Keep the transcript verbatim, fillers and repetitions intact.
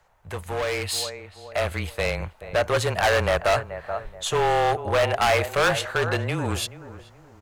the voice, everything. That was in Araneta. So when I first heard the news